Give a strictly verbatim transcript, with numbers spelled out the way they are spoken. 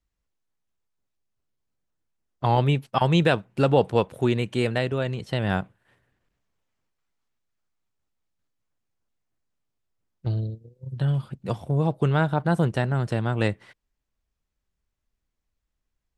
อ๋อมีอ๋อมีแบบระบบแบบคุยในเกมได้ด้วยนี่ใช่ไหมครับโอ้น่าโอ้โหขอบคุณมากครับน่าสนใจน่าสนใจมากเลย